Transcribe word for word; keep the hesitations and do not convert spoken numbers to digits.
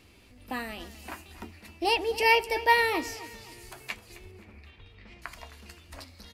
Fine. Let me drive the bus.